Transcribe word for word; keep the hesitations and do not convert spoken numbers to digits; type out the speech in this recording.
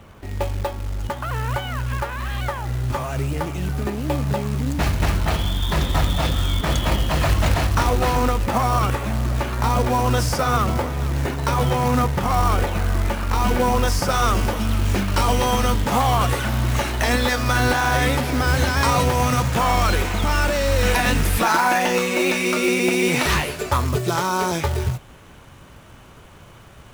Party and eat the meal, baby. I wanna party, I want a samba. I wanna party, I want a samba. I wanna party and live my life. I wanna party, party and fly. I'ma fly.